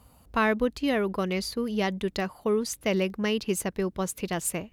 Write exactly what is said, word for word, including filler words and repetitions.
পাৰ্বতী আৰু গণেশো ইয়াত দুটা সৰু ষ্টেলেগমাইট হিচাপে উপস্থিত আছে।